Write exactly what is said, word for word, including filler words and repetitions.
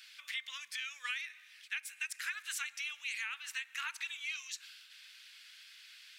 People who do, right? That's, that's kind of this idea we have, is that God's going to use